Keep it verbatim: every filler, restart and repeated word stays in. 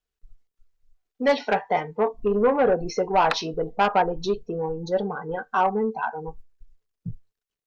Nel frattempo, il numero di seguaci del Papa legittimo in Germania aumentarono.